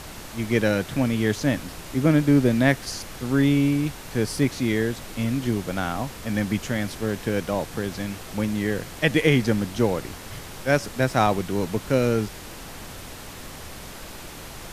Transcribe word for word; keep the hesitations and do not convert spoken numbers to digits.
you get a twenty year sentence. You're going to do the next three to six years in juvenile and then be transferred to adult prison when you're at the age of majority. That's that's how I would do it, because